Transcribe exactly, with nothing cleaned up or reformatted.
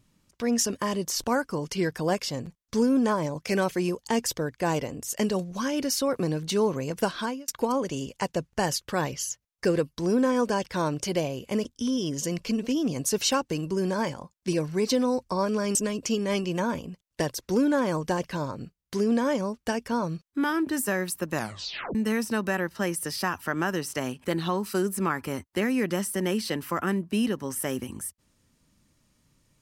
Bring some added sparkle to your collection. Blue Nile can offer you expert guidance and a wide assortment of jewelry of the highest quality at the best price. Go to Blue Nile dot com today and ease and convenience of shopping Blue Nile, the original online nineteen ninety-nine. That's Blue Nile dot com. Blue Nile dot com. Mom deserves the best. There's no better place to shop for Mother's Day than Whole Foods Market. They're your destination for unbeatable savings.